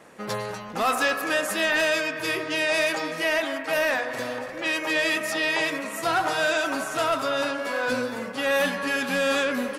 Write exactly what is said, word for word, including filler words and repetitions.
Naz etme sevdiğim gel benim için salım salım, gel gülüm